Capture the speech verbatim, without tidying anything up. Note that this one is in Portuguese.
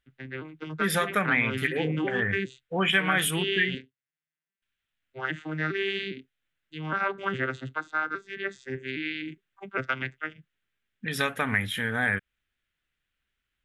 Exatamente. O é, hoje é mais útil. Um iPhone ali, de uma, algumas gerações passadas, iria servir completamente para gente. Exatamente, né?